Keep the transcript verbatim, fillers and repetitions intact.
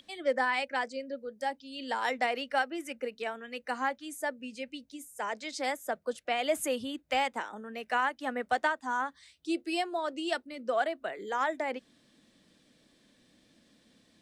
विधायक राजेंद्र गुड्डा की लाल डायरी का भी जिक्र किया। उन्होंने कहा कि सब बीजेपी की साजिश है, सब कुछ पहले से ही तय था। उन्होंने कहा कि हमें पता था कि पीएम मोदी अपने दौरे पर लाल डायरी